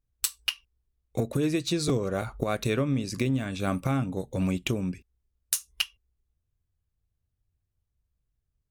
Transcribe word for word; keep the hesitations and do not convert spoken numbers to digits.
Okwezi ekizoora kwateera omu maizi g'enyanja mpango omu itumbi.